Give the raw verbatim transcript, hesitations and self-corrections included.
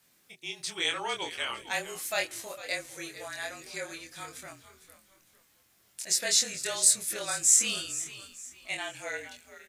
into Anne Arundel County. I will fight for everyone. I don't care where you come from. Especially those who feel unseen and unheard.